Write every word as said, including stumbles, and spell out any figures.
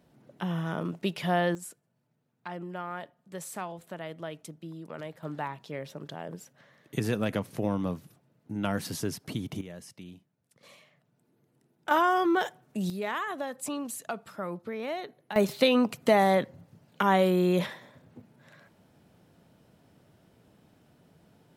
um, because I'm not the self that I'd like to be when I come back here sometimes. Is it like a form of narcissist P T S D? Um, yeah, that seems appropriate. I think that I...